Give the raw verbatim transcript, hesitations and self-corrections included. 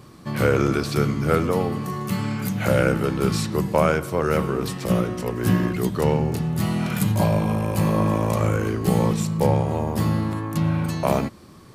Hell is in hello, heaven is goodbye, forever is time for me to go. I was born on